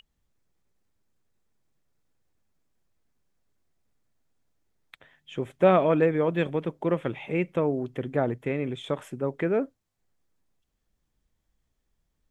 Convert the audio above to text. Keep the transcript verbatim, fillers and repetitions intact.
شفتها، اه، اللي هي بيقعدوا يخبطوا الكرة في الحيطة وترجع لتاني للشخص ده وكده.